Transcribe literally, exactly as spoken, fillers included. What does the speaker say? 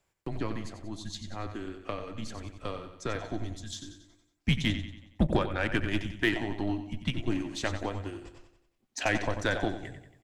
宗教立场或是其他的呃立场呃在后面支持。毕竟不管哪一个媒体背后都一定会有相关的财团在后面。